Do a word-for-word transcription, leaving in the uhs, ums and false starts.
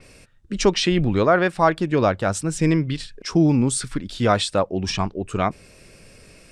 Birçok şeyi buluyorlar ve fark ediyorlar ki aslında senin bir çoğunluğu sıfır iki yaşta oluşan, oturan